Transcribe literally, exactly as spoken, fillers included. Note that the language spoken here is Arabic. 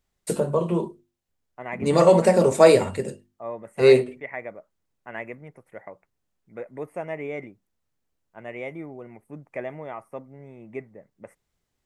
بس كان برضو انا عاجبني نيمار اول ما فيه. كان رفيع كده. اه بس انا عاجبني ايه. فيه حاجه بقى. انا عاجبني تصريحاته. ب- بص انا ريالي. انا ريالي والمفروض كلامه يعصبني جدا، بس